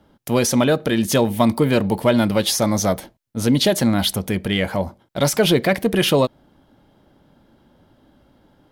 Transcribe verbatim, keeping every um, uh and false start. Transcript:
Твой самолет прилетел в Ванкувер буквально два часа назад. Замечательно, что ты приехал. Расскажи, как ты пришел...